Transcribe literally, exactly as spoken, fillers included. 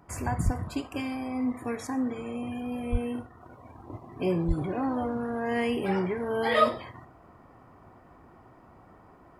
Lots of chicken for Sunday. Enjoy, enjoy.